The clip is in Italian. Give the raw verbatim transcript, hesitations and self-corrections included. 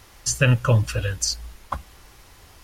Eastern Conference.